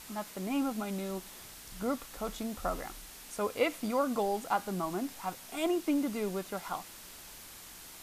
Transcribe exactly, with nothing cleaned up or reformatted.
And that's the name of my new group coaching program. So if your goals at the moment have anything to do with your health,